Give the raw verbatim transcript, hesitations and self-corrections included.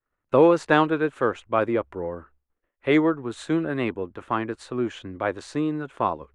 Though astounded at first by the uproar, Hayward was soon enabled to find its solution by the scene that followed.